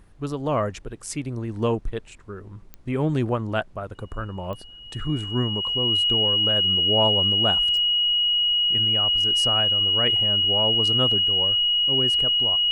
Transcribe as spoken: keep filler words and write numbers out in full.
It was a large but exceedingly low-pitched room, the only one let by the Capernaumons, to whose room a closed door led in the wall on the left. In the opposite side on the right-hand wall was another door, always kept locked.